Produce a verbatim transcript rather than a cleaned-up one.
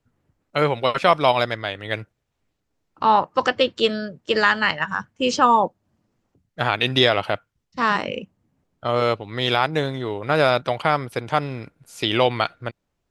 เออผมก็ชอบลองอะไรใหม่ๆเหมือนกันอ๋อปกติกินกินร้านไหนนะคะที่ชอบอาหารอินเดียเหรอครับใช่เออผมมีร้านหนึ่งอยู่น่าจะตรงข้ามเซ็นทรัลสีลมอ่ะ